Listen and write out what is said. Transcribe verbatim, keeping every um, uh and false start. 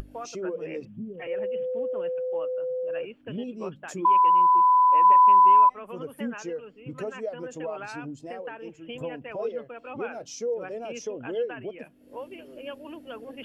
cota para as mulheres. Aí elas disputam essa cota. Era isso que a gente gostaria, que a gente é, defendeu, aprovamos no Senado, inclusive, mas na Câmara chegou lá, sentaram em cima e até hoje não foi aprovado. Eu acho que isso ajudaria. Houve em alguns, alguns